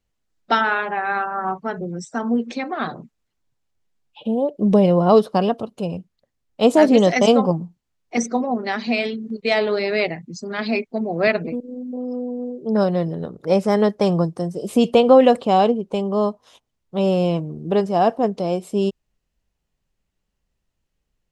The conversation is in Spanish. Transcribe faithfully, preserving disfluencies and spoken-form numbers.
para cuando uno está muy quemado. ¿Qué? Bueno, voy a buscarla porque esa ¿Has sí visto? no Es como, tengo. es como una gel de aloe vera, es una gel como verde. Mm, No, no, no, no. Esa no tengo. Entonces, sí tengo bloqueador y sí tengo eh, bronceador, pero entonces sí.